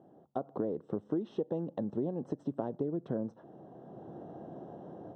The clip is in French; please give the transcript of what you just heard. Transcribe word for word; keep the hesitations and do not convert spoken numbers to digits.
Upgrade for free shipping and three sixty-five day returns.